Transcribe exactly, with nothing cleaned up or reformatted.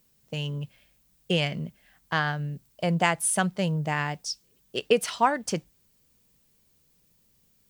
thing in. Um, and that's something that it's hard to